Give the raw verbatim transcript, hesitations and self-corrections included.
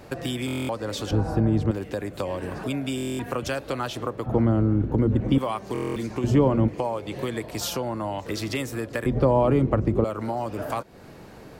dell'associazionismo del territorio. Quindi il progetto nasce proprio come, come obiettivo a l'inclusione un po' di quelle che sono le esigenze del territorio, in particolar modo il fatto